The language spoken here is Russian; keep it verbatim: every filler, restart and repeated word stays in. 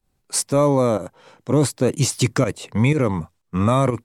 стала просто истекать миром на руки